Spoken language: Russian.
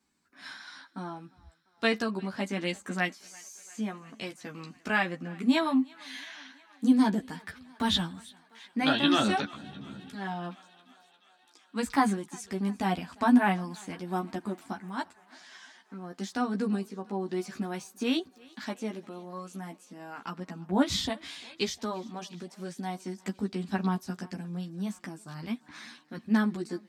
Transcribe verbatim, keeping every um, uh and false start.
Ам, по итогу мы хотели сказать всем этим праведным гневом: не надо так, пожалуйста. На Да, не этом надо все. так. Высказывайтесь в комментариях, понравился ли вам такой формат. Вот, и что вы думаете по поводу этих новостей? Хотели бы вы узнать э, об этом больше? И что, может быть, вы знаете какую-то информацию, о которой мы не сказали? Вот нам будет